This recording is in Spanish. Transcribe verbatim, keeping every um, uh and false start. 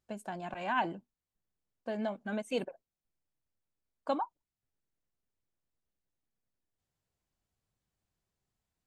pestaña real. Entonces no, no me sirve. ¿Cómo?